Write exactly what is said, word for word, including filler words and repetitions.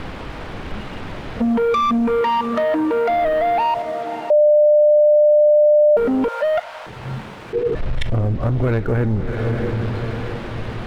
Um, I'm going to go ahead and